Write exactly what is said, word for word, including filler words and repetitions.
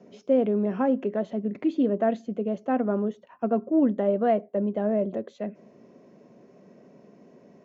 Ministeerium ja haigekassa küll küsivad arstide käest arvamust, aga kuulda ei võeta, mida öeldakse.